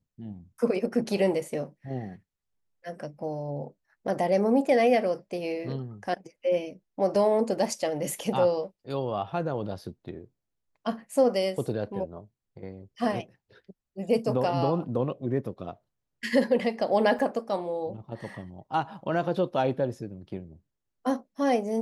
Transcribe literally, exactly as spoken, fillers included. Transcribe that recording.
うん。服をよく着るんですよ。うん。なんかこう、まあ誰も見てないだろうっていううん。感じで、もうドーンと出しちゃうんですけあ、ど、要は肌を出すっていうあ、そうです。ことでやってるもう、の？えーえ、はい。腕とど、どか、ん、どの腕とか、なんかお腹とかも、お腹とかも。あ、お腹ちょっと開いたりするのも着るの？あ、はい、全